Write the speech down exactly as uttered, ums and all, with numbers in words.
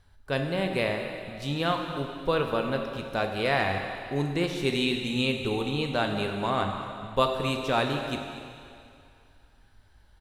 कन्नै गै, जि'यां उप्पर वर्णत कीता गेआ ऐ, उं'दे शरीर दियें डोरियें दा निर्माण बक्खरी चाल्ली कीता